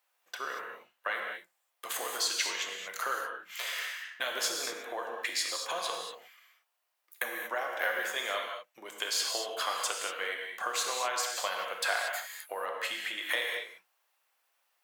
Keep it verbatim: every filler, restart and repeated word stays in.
through, right, before the situation even occurred. Now, this is an important piece of the puzzle, and we wrapped everything up with this whole concept of a personalized plan of attack, or a P P A.